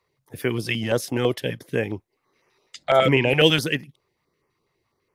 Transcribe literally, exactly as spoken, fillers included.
If it was a yes, no type thing. Um, I mean, I know there's a...